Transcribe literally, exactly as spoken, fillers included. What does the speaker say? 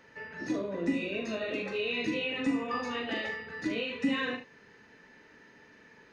सोने वर्गे दिन मोहन